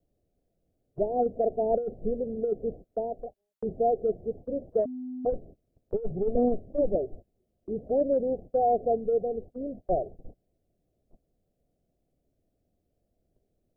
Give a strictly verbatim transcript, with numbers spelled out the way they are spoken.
चार प्रकारे फिल्म में कुछ पात्र विषय के चित्रित कर भ्रूण हो गई पूर्ण रूप से असंवेदनशील पर